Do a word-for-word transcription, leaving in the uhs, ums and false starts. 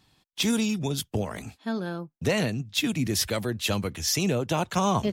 Judy was boring. Hello. Then Judy discovered Chumba Casino dot com.